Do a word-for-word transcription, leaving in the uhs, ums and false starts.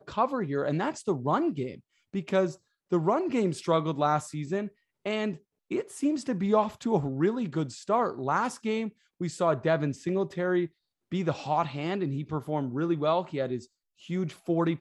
cover here, and that's the run game, because the run game struggled last season, and it seems to be off to a really good start. Last game, we saw Devin Singletary be the hot hand, and he performed really well. He had his huge forty